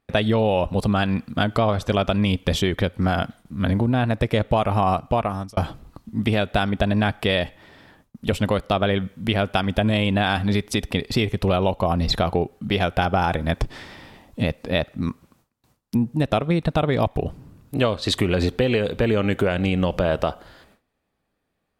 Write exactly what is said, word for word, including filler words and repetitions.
joo, mutta mä en, mä en kauheasti laita niitten syyksi, että mä, mä niin kuin näen, ne tekee parhaa, parhaansa, viheltää mitä ne näkee. Jos ne koittaa välillä viheltää mitä ne ei näe, niin sit, sitkin, siitäkin tulee lokaa niskaa, kun viheltää väärin. Et, et, et, ne, tarvii, ne tarvii apua. Joo, siis kyllä. Siis peli, peli on nykyään niin nopeata,